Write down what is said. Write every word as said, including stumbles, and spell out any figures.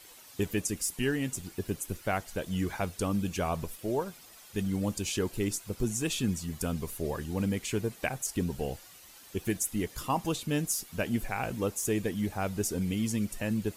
If it's experience, if it's the fact that you have done the job before, then you want to showcase the positions you've done before. You want to make sure that that's skimmable. If it's the accomplishments that you've had, let's say that you have this amazing ten to